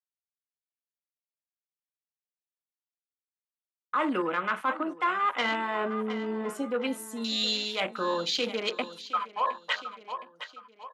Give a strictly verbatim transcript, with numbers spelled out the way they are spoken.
Allora, una facoltà, ehm, se dovessi, ecco, scegliere ex aequo